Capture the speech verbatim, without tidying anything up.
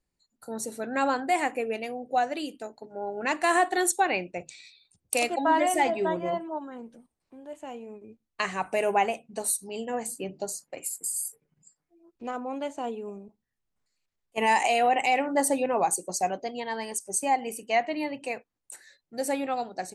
como si fuera una bandeja que viene en un cuadrito, como una caja transparente, que es Ok, como un ¿cuál es el detalle del desayuno. momento? Un desayuno. Ajá, pero vale dos mil novecientos pesos. Nada más un desayuno. Era, era era un desayuno básico, o sea, no tenía nada en especial, ni siquiera tenía de que un desayuno como tal,